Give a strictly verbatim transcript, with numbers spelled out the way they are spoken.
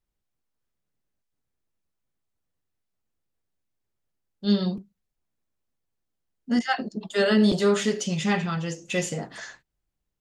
嗯，那像你觉得你就是挺擅长这这些。